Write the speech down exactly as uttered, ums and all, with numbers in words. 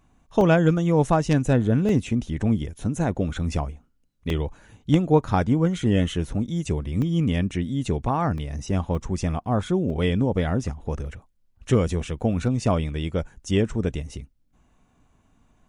后来人们又发现在人类群体中也存在共生效应。例如英国卡迪温实验室从一九零一年至一九八二年先后出现了二十五位诺贝尔奖获得者，这就是共生效应的一个杰出的典型。